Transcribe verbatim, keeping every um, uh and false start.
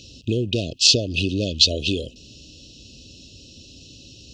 No doubt some he loves are here.